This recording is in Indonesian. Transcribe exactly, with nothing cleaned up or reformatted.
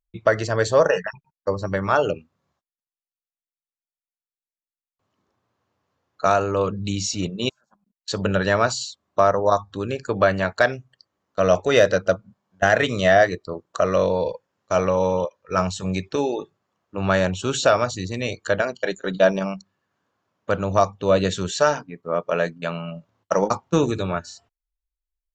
pagi sampai sore kan, atau sampai malam. Kalau di sini sebenarnya Mas, paruh waktu ini kebanyakan kalau aku ya tetap daring ya gitu. Kalau kalau langsung gitu lumayan susah Mas di sini. Kadang cari kerjaan yang penuh waktu aja susah gitu, apalagi yang per waktu gitu Mas.